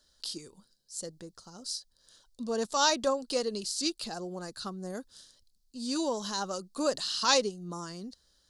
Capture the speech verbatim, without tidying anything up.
"You," said Big Klaus. "But if I don't get any sea cattle when I come there, you will have a good hiding, mind."